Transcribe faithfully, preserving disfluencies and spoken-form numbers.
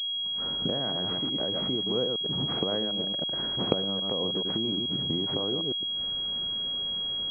Yeah, I see, I see a bird flying, flying on top of the tree. You saw it?